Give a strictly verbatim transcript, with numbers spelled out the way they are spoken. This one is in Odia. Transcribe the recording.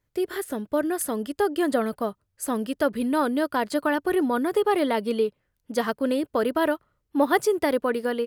ପ୍ରତିଭାସମ୍ପନ୍ନ ସଙ୍ଗୀତଜ୍ଞ ଜଣକ ସଙ୍ଗୀତ ଭିନ୍ନ ଅନ୍ୟ କାର୍ଯ୍ୟକଳାପରେ ମନ ଦେବାରେ ଲାଗିଲେ, ଯାହାକୁ ନେଇ ପରିବାର ମହାଚିନ୍ତାରେ ପଡ଼ିଗଲେ।